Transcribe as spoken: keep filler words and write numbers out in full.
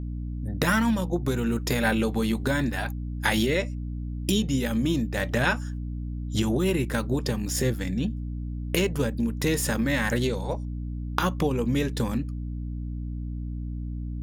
Dano ma gubedo lutela lobo Uganda aye Idi Amin Dada, Yoweri Kaguta Museveni, Edward Mutesa me ariyo, Apollo Milton